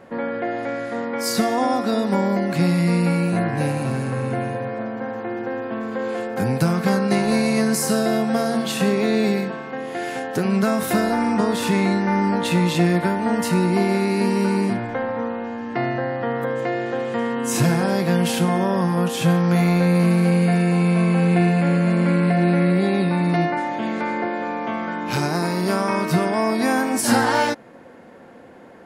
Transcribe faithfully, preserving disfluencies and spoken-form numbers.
做个梦给你，等到看你颜色满起，等到分不清季节更替，才敢说沉迷。